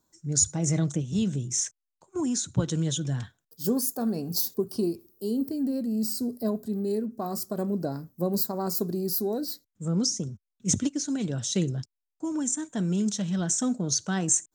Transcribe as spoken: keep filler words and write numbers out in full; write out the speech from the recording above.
Meus pais eram terríveis. Como isso pode me ajudar? Justamente, porque entender isso é o primeiro passo para mudar. Vamos falar sobre isso hoje? Vamos sim. Explique isso melhor, Sheila. Como exatamente a relação com os pais